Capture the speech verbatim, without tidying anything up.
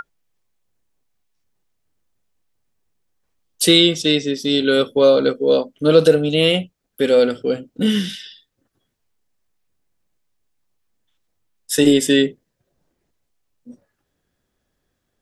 Sí, sí, sí, sí, lo he jugado, lo he jugado. No lo terminé, pero lo jugué. Sí, sí.